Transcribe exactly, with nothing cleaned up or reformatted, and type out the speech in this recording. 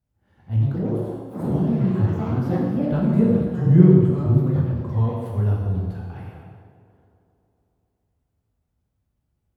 Eine große, freundliche Mahlzeit, dann wird irgendwo mit einem Korb voller bunter Eier.